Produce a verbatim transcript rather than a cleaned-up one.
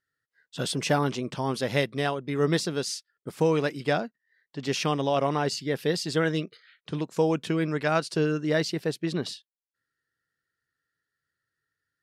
So some challenging times ahead. Now, it would be remiss of us, before we let you go, to just shine a light on A C F S. Is there anything to look forward to in regards to the A C F S business?